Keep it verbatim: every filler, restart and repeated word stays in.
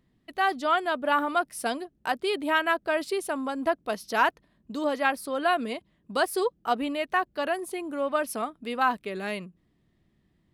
पिता जॉन अब्राहमक सङ्ग अति ध्यानाकर्षी सम्बन्धक पश्चात दू हजार सोलह मे बसु अभिनेता करण सिंह ग्रोवरसँ विवाह कयलनि।